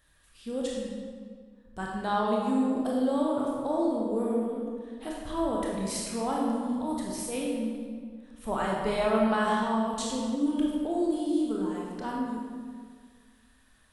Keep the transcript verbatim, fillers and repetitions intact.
Your dream. But now you, alone of all the world, have power to destroy me or to save me, for I bear on my heart the wound of all the evil I have done you.